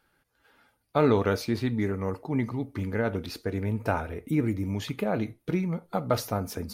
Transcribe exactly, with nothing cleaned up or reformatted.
Allora si esibirono alcuni gruppi in grado di sperimentare ibridi musicali prima abbastanza insoliti.